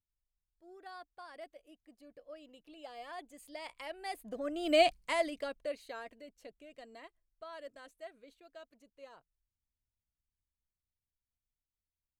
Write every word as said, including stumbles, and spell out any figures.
पूरा भारत इकजुट होई निकली आया जिसलै ऐम्म ऐस्स धोनी ने हेलीकाप्टर शाट दे छक्के कन्नै भारत आस्तै विश्व कप जित्तेआ।